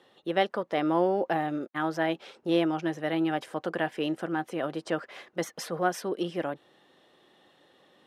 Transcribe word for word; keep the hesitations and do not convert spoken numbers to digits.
je veľkou témou. Um, naozaj nie je možné zverejňovať fotografie, informácie o deťoch bez súhlasu ich rodičov.